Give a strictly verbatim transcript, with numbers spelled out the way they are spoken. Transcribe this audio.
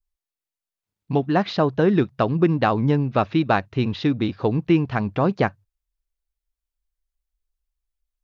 Một lát sau tới lượt tổng binh đạo nhân và phi bạc thiền sư bị Khổng Tiên Thần trói chặt.